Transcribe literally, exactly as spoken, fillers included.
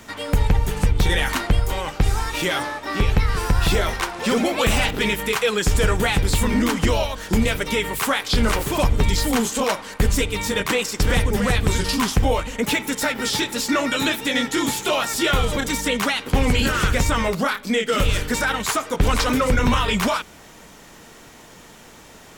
Check it out. Uh, yo, yeah, yo. Yo, what would happen if the illest of the rappers from New York, who never gave a fraction of a fuck what these fools talk, could take it to the basics back when rap was a true sport, and kick the type of shit that's known to lift and induce thoughts? Yo, but this ain't rap, homie. Guess I'm a rock nigga, cause I don't suck a punch, I'm known to mollywop.